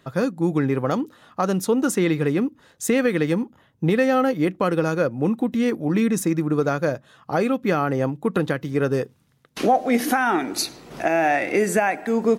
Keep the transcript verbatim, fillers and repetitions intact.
ஆக கூகுள் நிறுவனம் அதன் சொந்த செயலிகளையும் சேவைகளையும் நிலையான ஏற்பாடுகளாக முன்கூட்டியே உள்ளீடு செய்து விடுவதாக ஐரோப்பிய ஆணையம் குற்றம் சாட்டுகிறது. What we found uh, is that Google